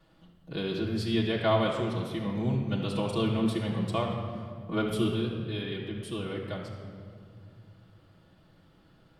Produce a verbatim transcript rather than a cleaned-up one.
Øh, så det vil sige, at jeg kan arbejde syvogtredive timer om ugen, men der står stadig nul timer i en kontrakt. Og hvad betyder det? Øh, det betyder jo ikke garanteret.